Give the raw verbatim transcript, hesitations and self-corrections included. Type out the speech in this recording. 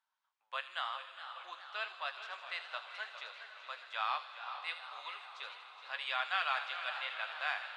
बन्ना उत्तर पश्चिम ते दक्खन च पंजाब ते पूर्व च हरियाणा राज्य कन्नै लगदा है।